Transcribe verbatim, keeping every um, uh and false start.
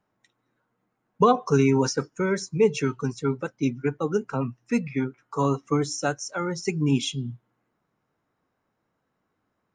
Bulkley was the first major conservative Republican figure to call for such a resignation.